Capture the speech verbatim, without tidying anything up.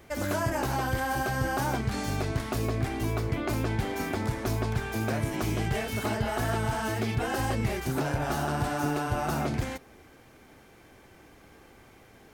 الغرام قصيدة خلاني بنت غرام.